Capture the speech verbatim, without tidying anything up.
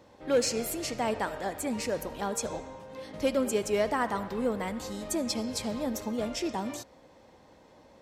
落实新时代党的建设总要求，推动解决大党独有难题，健全全面从严治党体